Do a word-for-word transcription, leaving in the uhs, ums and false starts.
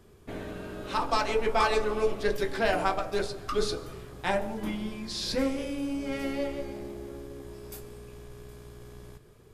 How about everybody in the room just declare, how about this? Listen. And we say